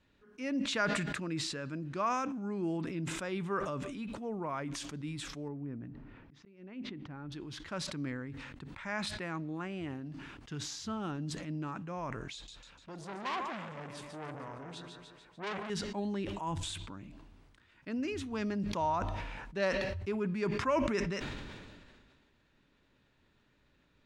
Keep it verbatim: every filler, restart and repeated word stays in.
In chapter twenty-seven, God ruled in favor of equal rights for these four women. You see, in ancient times, it was customary to pass down land to sons and not daughters. But Zelophehad's four daughters were his only offspring. And these women thought that it would be appropriate that